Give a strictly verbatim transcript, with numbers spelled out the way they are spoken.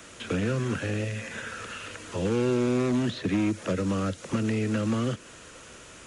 स्वयं है। ओम श्री परमात्मने नमः।